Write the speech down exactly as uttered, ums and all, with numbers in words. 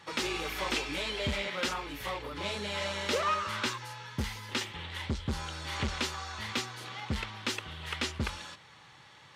I'll be here for a minute, but only for a minute.